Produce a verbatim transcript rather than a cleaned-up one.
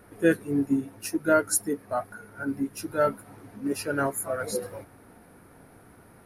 It is located in the Chugach State Park and the Chugach National Forest.